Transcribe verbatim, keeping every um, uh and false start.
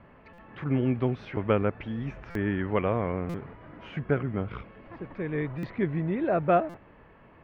Tout le monde danse sur bah, la piste et voilà, euh, super humeur. C'était les disques vinyles là-bas.